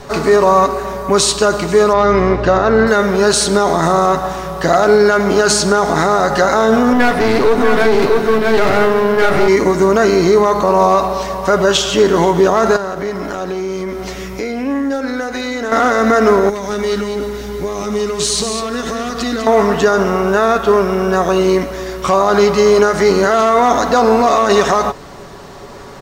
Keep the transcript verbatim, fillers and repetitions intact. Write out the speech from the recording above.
مستكبرا كأن لم يسمعها كأن لم يسمعها كأن في أذنيه كأن في أذنيه وقرا فبشره بعذاب أليم. إن الذين آمنوا وعملوا وعملوا الصالحات لهم جنات النعيم خالدين فيها وعد الله حق.